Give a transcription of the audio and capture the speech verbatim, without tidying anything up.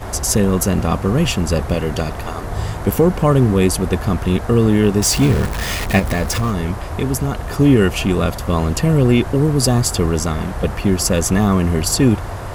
sales and operations at Better dot com before parting ways with the company earlier this year. At that time, it was not clear if she left voluntarily or was asked to resign, but Pierce says now in her suit,